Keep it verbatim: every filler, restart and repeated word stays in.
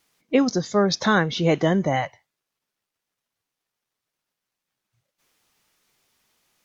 It was the first time she had done that.